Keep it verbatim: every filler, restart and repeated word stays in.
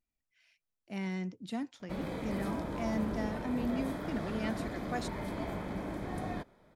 and gently, you know, and, uh, I mean, you you know, you answered her question.